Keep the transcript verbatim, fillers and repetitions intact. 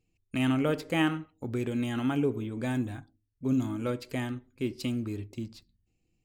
Nino loc ken obedo nino ma lobo Uganda gunono loc ken ki icing British.